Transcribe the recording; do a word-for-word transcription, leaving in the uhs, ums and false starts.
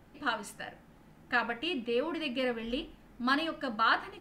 భావిస్తారు. కాబట్టి దేవుడి దగ్గర వెళ్ళి మన యొక్క బాధని